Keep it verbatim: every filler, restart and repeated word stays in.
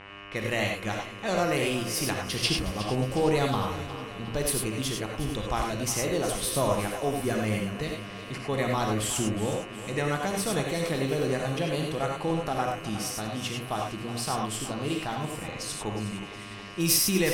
che regga, e allora lei si lancia e ci prova con Cuore amaro, un pezzo che dice che appunto parla di sé e della sua storia. Ovviamente il cuore amaro è il suo, ed è una canzone che anche a livello di arrangiamento racconta l'artista. Dice infatti che è un sound sudamericano fresco, quindi in stile